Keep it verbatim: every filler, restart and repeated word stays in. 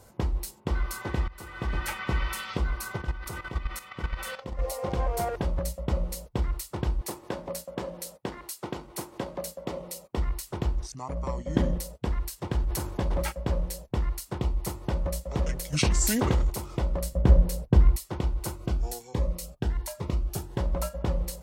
It's not about you. I think you should see that.